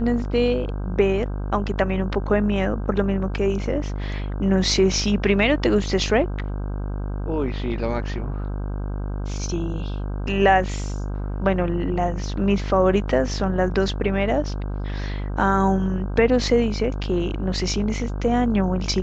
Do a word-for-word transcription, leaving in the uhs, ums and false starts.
de ver, aunque también un poco de miedo por lo mismo que dices. No sé si primero te gusta Shrek. Uy, sí, lo máximo. Sí, las, bueno, las mis favoritas son las dos primeras. Am, pero se dice que no sé si en este año o el